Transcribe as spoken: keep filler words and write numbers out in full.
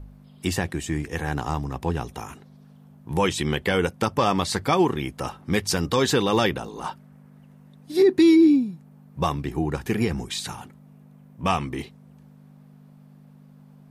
Isä kysyi eräänä aamuna pojaltaan. Voisimme käydä tapaamassa kauriita metsän toisella laidalla. Jipii! Bambi huudahti riemuissaan. Bambi,